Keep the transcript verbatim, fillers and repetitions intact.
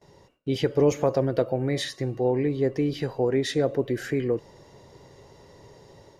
Είχε πρόσφατα μετακομίσει στην πόλη γιατί είχε χωρίσει από τη φίλο του.